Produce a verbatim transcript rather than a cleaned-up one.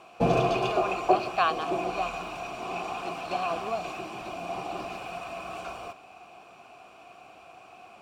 ราชการนะทุกอย่างติดยาวด้วย